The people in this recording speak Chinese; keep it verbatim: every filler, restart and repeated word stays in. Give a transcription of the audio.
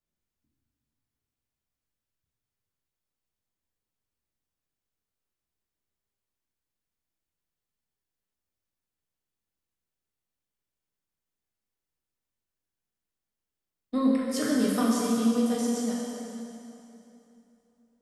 嗯，这个你放心，一定会再次见。